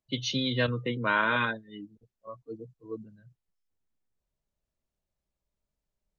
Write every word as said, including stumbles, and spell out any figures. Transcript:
que tinha e já não tem mais, aquela coisa toda, né?